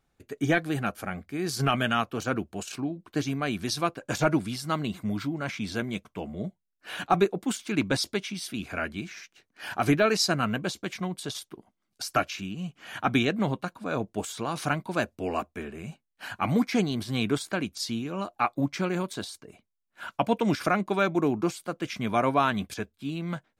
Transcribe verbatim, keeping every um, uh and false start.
Jak vyhnat Franky znamená to řadu poslů, kteří mají vyzvat řadu významných mužů naší země k tomu, aby opustili bezpečí svých hradišť a vydali se na nebezpečnou cestu. Stačí, aby jednoho takového posla Frankové polapili a mučením z něj dostali cíl a účel jeho cesty. A potom už Frankové budou dostatečně varováni před tím,